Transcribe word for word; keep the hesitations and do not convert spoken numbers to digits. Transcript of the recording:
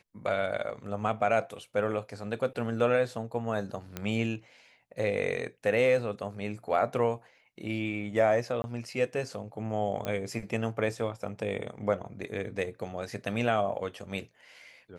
ba- los más baratos, pero los que son de cuatro mil dólares son como del dos mil tres o dos mil cuatro y ya esos dos mil siete son como, eh, sí tiene un precio bastante, bueno, de, de como de siete mil a ocho mil.